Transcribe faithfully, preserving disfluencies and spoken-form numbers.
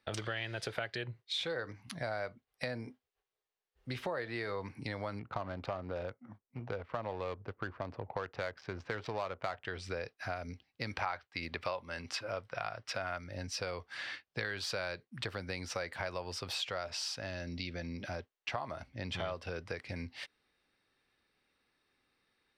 of the brain that's affected? Sure. Uh, and before I do, you know, one comment on the the frontal lobe, the prefrontal cortex, is there's a lot of factors that um, impact the development of that. Um, and so there's uh, different things like high levels of stress and even uh, trauma in childhood that can